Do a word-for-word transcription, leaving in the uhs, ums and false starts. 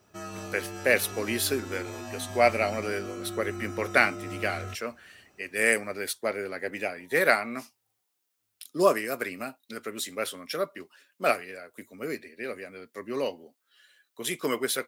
per Persepolis, la squadra, una delle squadre più importanti di calcio, ed è una delle squadre della capitale di Teheran, lo aveva prima nel proprio simbolo, adesso non ce l'ha più, ma l'aveva qui, come vedete, l'aveva nel proprio logo. Così come questa